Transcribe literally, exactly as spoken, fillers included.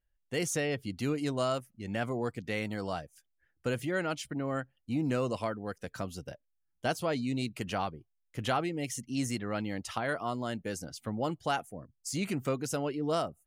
They say if you do what you love, you never work a day in your life. But if you're an entrepreneur, you know the hard work that comes with it. That's why you need Kajabi. Kajabi makes it easy to run your entire online business from one platform so you can focus on what you love.